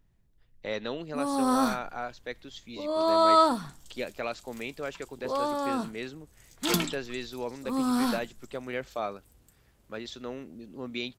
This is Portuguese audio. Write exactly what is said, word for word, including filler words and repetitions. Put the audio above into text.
É, não em relação oh. a, a aspectos físicos, oh. né? Mas que, que elas comentam, eu acho que acontece oh. nas empresas mesmo, que muitas vezes o homem não dá credibilidade porque a mulher fala. Mas isso não, no ambiente